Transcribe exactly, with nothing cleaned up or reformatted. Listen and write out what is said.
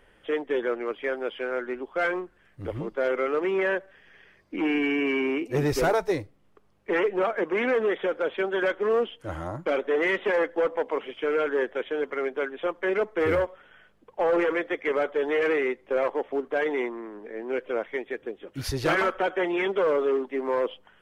docente de la Universidad Nacional de Luján, uh-huh. la Facultad de Agronomía. Y ¿Es de Zárate? Eh, no, vive en esa Estación de la Cruz, Ajá. pertenece al cuerpo profesional de la Estación Experimental de San Pedro, pero sí. obviamente que va a tener eh, trabajo full time en, en nuestra agencia de extensión. ¿Y se llama? Ya lo está teniendo de últimos